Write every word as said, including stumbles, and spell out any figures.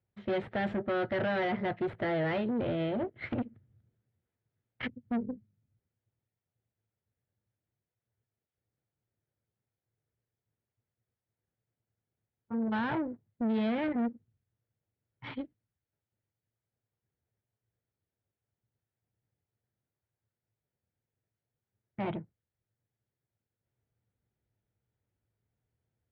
Fiesta, supongo que robarás la pista de baile. Wow, bien. Claro.